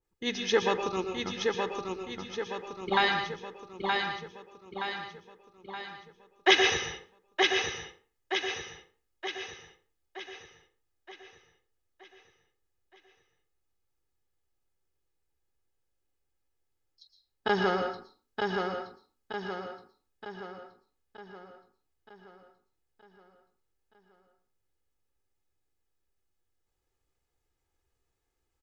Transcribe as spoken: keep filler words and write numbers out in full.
İyice batırıl, iyice batırıl, iyice batırıl. Yani, yani, yani, yani. Aha, aha, aha, aha, aha, aha, aha.